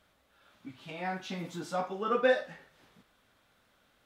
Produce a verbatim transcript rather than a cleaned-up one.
We can change this up a little bit.